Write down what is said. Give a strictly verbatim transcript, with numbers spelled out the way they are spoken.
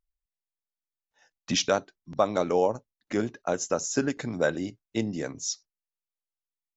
Die Stadt Bangalore gilt als das Silicon Valley Indiens.